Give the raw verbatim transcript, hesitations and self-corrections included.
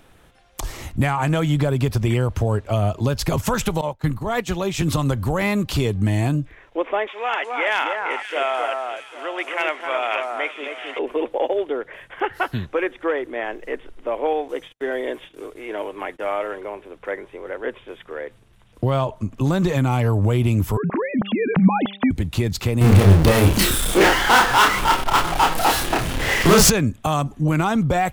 Now, I know you got to get to the airport. Uh, let's go. First of all, congratulations on the grandkid, man. Well, thanks a lot. Yeah, yeah. It's uh, really kind of uh, makes me a little older, but it's great, man. It's the whole experience, you know, with my daughter and going through the pregnancy and whatever. It's just great. Well, Linda and I are waiting for my stupid kids can't even get a date. Listen, um, when I'm back